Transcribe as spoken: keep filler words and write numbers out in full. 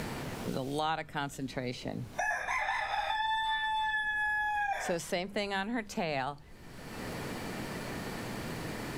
There's a lot of concentration. So same thing on her tail.